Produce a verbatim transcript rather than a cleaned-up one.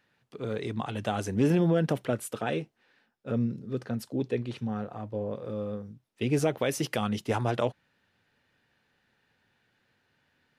äh, eben alle da sind. Wir sind im Moment auf Platz drei. Ähm, wird ganz gut, denke ich mal. Aber äh, wie gesagt, weiß ich gar nicht. Die haben halt auch